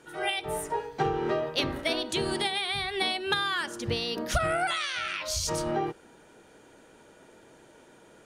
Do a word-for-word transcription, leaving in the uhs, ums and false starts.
Fritz. If they do, then they must be crashed.